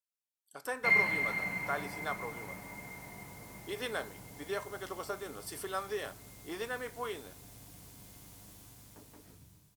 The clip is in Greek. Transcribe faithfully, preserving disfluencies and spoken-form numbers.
Αυτά είναι τα προβλήματα, τα αληθινά προβλήματα. Η δύναμη, επειδή έχουμε και τον Κωνσταντίνο, στη Φιλανδία, η δύναμη πού είναι?